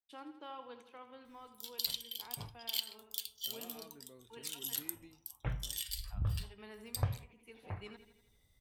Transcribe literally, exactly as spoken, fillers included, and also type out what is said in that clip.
شنطة والtravel mug والمش عارفة و آه، آه، والم بيبقى والقصص والbaby آه. ابن لذينه حاجات كتير في إيدينا.